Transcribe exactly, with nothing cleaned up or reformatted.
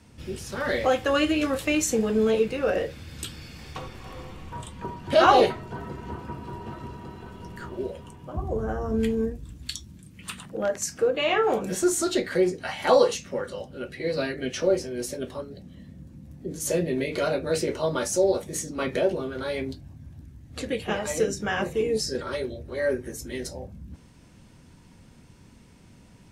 I'm sorry. Like the way that you were facing wouldn't let you do it. Hey. Oh! Cool. Well, um... let's go down. This is such a crazy, a hellish portal. It appears I have no choice and descend upon, descend and may God have mercy upon my soul if this is my bedlam and I am to be cast as Matthews. And I will wear this mantle.